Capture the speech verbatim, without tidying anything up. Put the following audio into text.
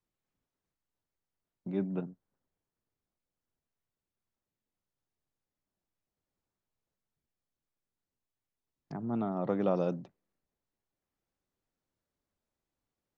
جدا. يا عم انا راجل على قدي.